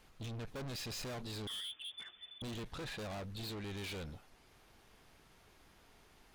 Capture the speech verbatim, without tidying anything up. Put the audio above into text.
Il n'est pas nécessaire d'isoler, mais il est préférable d'isoler les jeunes.